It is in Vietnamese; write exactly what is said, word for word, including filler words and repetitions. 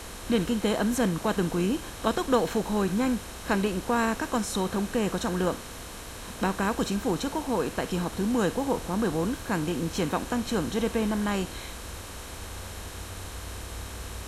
Nền kinh tế ấm dần qua từng quý, có tốc độ phục hồi nhanh, khẳng định qua các con số thống kê có trọng lượng. Báo cáo của Chính phủ trước Quốc hội tại kỳ họp thứ mười Quốc hội khóa mười bốn khẳng định triển vọng tăng trưởng giê đê pê năm nay